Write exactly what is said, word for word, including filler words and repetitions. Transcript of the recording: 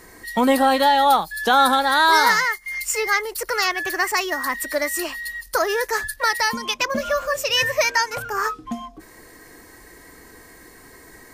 お願いだよ、ジャンハナ。ああ、しがみつくのやめてくださいよ、暑苦しい。というか、またあのゲテモノ標本シリーズ増えたんですか？